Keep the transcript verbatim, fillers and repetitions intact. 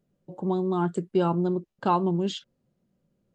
okumanın artık bir anlamı kalmamış.